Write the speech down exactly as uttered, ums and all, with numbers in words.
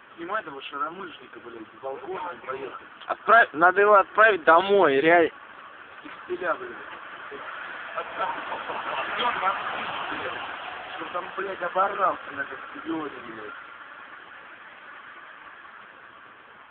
Снимай этого шаромышленника, блядь, с балкона и поехать. Отправь... Надо его отправить домой, реально. Из тебя, блядь. Что там, блядь, оборвался на этом стадионе, блядь.